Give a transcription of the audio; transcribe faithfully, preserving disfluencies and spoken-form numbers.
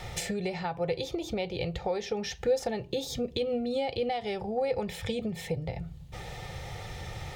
Gefühle habe oder ich nicht mehr die Enttäuschung spüre, sondern ich in mir innere Ruhe und Frieden finde.